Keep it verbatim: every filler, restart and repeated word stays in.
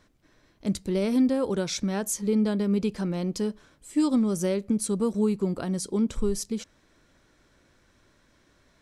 Entblähende oder schmerzlindernde Medikamente führen nur selten zur Beruhigung eines untröstlich